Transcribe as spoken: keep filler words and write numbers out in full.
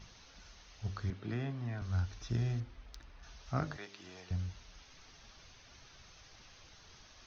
Укрепление ногтей акригелем.